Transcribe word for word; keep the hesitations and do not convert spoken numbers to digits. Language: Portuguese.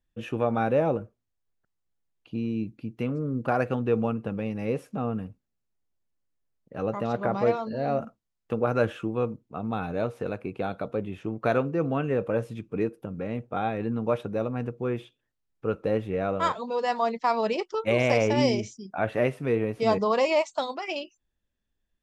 de chuva amarela, que, que tem um cara que é um demônio também, né? Esse não, né? Ela tem uma Cápsula capa. amarela, não. Ela tem um guarda-chuva amarelo, sei lá o que, que é uma capa de chuva. O cara é um demônio, ele aparece de preto também, pá. Ele não gosta dela, mas depois protege ela. Ah, o meu demônio favorito? Não sei É, se é e esse. acho, é esse mesmo, é esse E mesmo. adorei esse também.